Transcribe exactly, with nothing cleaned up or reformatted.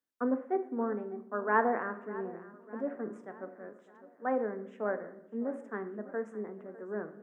On the fifth morning, or rather afternoon, a different step approached, lighter and shorter, and this time the person entered the room.